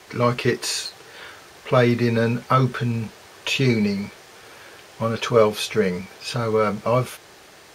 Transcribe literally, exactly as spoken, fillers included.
like it's played in an open tuning on a twelve string. So um, I've